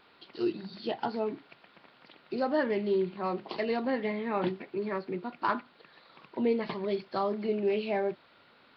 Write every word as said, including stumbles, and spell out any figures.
ja, alltså jag behövde en ny ha, eller jag behövde ha en förpackning här hos min pappa. Och mina favoriter, Gunny, Harry